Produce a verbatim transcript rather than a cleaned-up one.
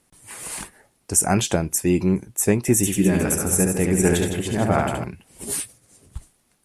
Des Anstands wegen zwängt sie sich wieder in das Korsett der gesellschaftlichen Erwartungen.